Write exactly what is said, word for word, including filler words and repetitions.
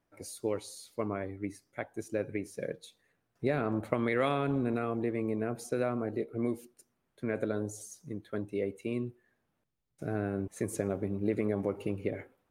a source for my re- practice-led research. Yeah, I'm from Iran and now I'm living in Amsterdam. I, li- I moved to Netherlands in twenty eighteen. And since then I've been living and working here.